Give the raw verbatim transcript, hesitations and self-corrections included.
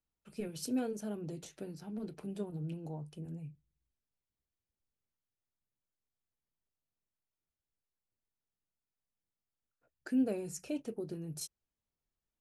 그렇게 열심히 하는 사람은 내 주변에서 한 번도 본 적은 없는 것 같기는 해. 근데 스케이트보드는